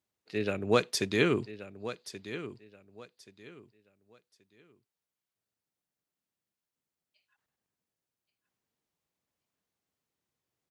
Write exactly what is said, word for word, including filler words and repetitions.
Did on what to do. Did on what to do. Did on what to do. Did on what to do.